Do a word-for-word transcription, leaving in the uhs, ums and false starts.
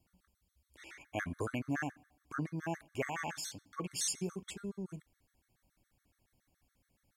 and burning that, burning that gas and putting C O two in.